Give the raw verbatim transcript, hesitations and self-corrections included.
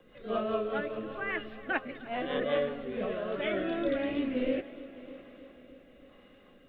Like last night.